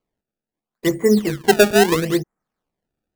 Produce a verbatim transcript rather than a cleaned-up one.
Distance is typically limited